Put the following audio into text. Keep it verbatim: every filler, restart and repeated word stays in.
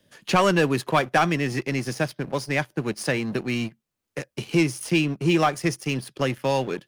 Challoner was quite damning in his, in his assessment, wasn't he, afterwards, saying that we, his team, he likes his teams to play forward,